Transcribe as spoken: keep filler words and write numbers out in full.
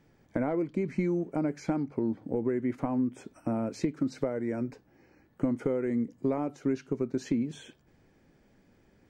And I will give you an example of where we found a sequence variant conferring large risk of a disease.